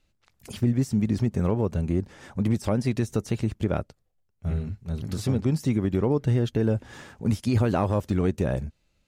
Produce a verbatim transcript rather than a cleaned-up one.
Ich will wissen, wie das mit den Robotern geht. Und die bezahlen sich das tatsächlich privat. Mhm. Also das sind wir günstiger wie die Roboterhersteller. Und ich gehe halt auch auf die Leute ein.